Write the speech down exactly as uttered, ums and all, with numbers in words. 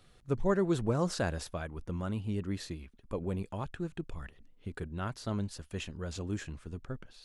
The porter was well satisfied with the money he had received, but when he ought to have departed, he could not summon sufficient resolution for the purpose.